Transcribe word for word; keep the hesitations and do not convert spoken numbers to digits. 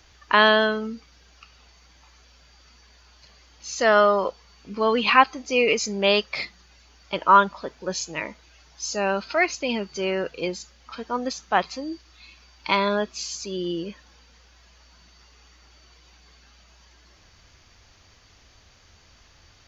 Um, so what we have to do is make an on-click listener. So first thing you have to do is click on this button, and let's see.